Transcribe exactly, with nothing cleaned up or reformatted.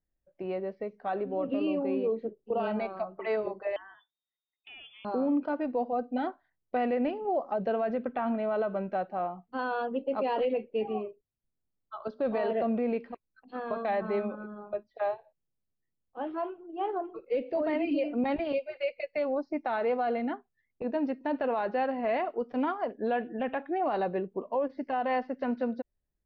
सकती है, जैसे खाली बॉटल घी हो ऊई गई, हो सकती है, पुराने हाँ कपड़े हो बिल्कुल। गए। ऊन हाँ का भी बहुत ना, पहले नहीं वो दरवाजे पे टांगने वाला बनता था। हाँ, कितने अब तो प्यारे लगते थे। उस पे और वेलकम भी लिखा होता हाँ था बकायदे, हाँ, अच्छा। और हम यार हम तो एक तो कोई मैंने भी ये चीज। मैंने ये भी देखे थे वो सितारे वाले ना, एकदम जितना दरवाजा है उतना ल- लटकने वाला बिल्कुल, और सितारा ऐसे चमचम